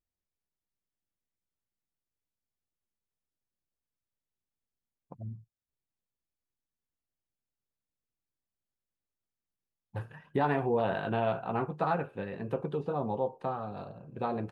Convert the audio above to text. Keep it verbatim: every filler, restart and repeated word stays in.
يعني هو انا انا كنت عارف، انت كنت قلت لي على الموضوع بتاع بتاع